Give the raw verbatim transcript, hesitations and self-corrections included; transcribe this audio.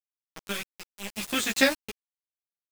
I słyszycie?